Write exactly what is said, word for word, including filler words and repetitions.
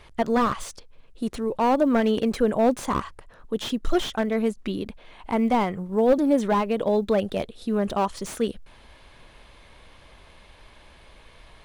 At last he threw all the money into an old sack, which he pushed under his bed, and then, rolled in his ragged old blanket, he went off to sleep.